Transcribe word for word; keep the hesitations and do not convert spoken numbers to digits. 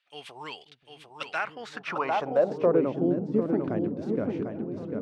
overruled. Overruled. But that whole situation then started a whole different kind of discussion.